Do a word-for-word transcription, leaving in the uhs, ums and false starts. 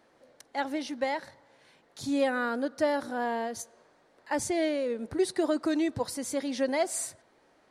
Hervé Joubert, qui est un auteur euh, assez plus que reconnu pour ses séries jeunesse.